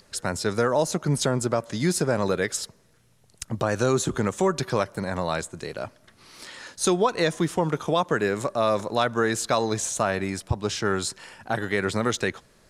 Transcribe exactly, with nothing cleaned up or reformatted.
expensive. There are also concerns about the use of analytics by those who can afford to collect and analyze the data. So what if we formed a cooperative of libraries, scholarly societies, publishers, aggregators, and other stakeholders